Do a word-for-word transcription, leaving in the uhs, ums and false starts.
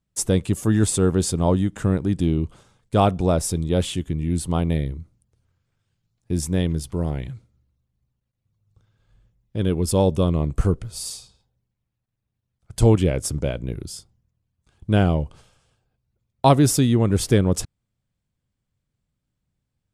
Thank you for your service and all you currently do. God bless, and yes, you can use my name. His name is Brian. And it was all done on purpose. I told you I had some bad news. Now, obviously you understand what's